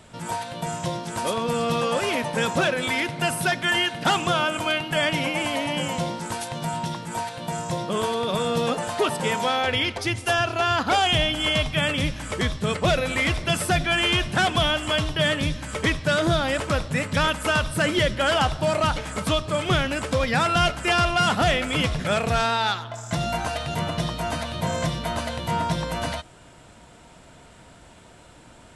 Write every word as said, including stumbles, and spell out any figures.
हो इथं भरली तर सगळी धमाल मंडळी, हो हुसकेवाडीची तर आहे ये गणी, इथं भरली तर सगळी धमाल मंडळी, इथं आहे प्रत्येकाचाच वेगळा तोरा, जो तो म्हणतो याला त्याला है मी खरा.